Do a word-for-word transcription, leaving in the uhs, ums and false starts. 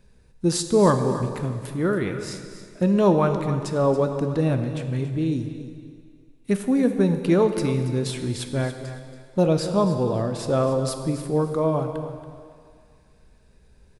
The storm will become furious, and no one can tell what the damage may be. If we have been guilty in this respect, let us humble ourselves before God.